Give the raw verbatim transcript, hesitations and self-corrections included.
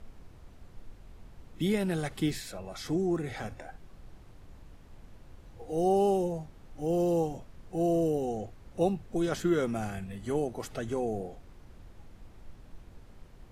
Pienellä kissalla suuri hätä. Oo, oo, oo, omppuja syömään joukosta joo.